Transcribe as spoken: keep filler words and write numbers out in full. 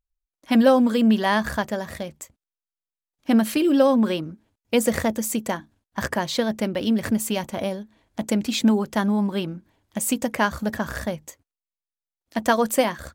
הם לא אומרים מילה אחת על החטא. הם אפילו לא אומרים, איזה חטא עשית, אך כאשר אתם באים לכנסיית האל, אתם תשמעו אותנו אומרים, עשית כך וכך חטא. אתה רוצח,